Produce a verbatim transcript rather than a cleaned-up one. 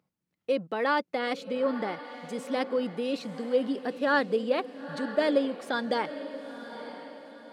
एह् बड़ा तैशदेह् होंदा ऐ जिसलै कोई देश दुए गी हथ्यार देइयै जुद्धै लेई उकसांदा ऐ।